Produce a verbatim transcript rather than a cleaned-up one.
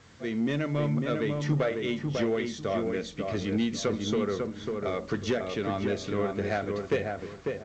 a minimum of a two by eight joist on this because you need some sort of uh, projection on this in order to have it fit.